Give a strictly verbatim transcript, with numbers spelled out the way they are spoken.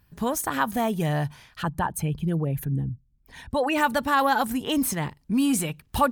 supposed to have their year had that taken away from them. But we have the power of the internet, music, podcasts,